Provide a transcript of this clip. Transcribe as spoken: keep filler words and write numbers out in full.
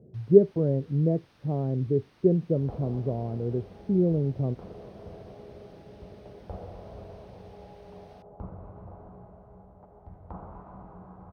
different next time this symptom comes on or this feeling comes.